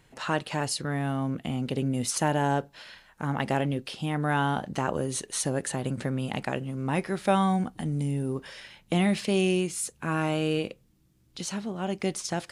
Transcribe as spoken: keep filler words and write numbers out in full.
podcast room and getting new setup. Um, I got a new camera. That was so exciting for me. I got a new microphone, a new interface. I just have a lot of good stuff